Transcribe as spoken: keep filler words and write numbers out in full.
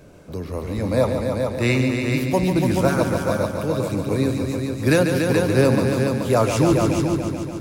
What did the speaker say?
do Jorginho Melo tem disponibilizado para todas as empresas grandes programas que ajudam